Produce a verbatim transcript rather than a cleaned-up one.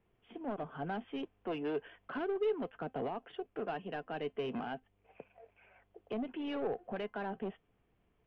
下の話というカードゲームを使ったワークショップが開かれています。エヌピーオー これからフェス